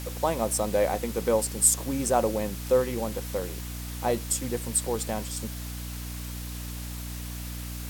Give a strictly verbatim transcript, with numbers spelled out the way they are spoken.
But playing on Sunday, I think the Bills can squeeze out a win thirty-one to thirty. I had two different scores down just in